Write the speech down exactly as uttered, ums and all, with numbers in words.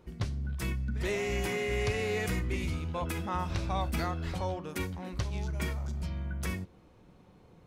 Baby, but my heart got colder on you.